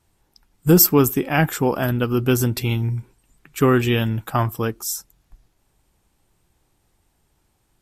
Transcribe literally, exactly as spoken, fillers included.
This was the actual end of the Byzantine-Georgian conflicts.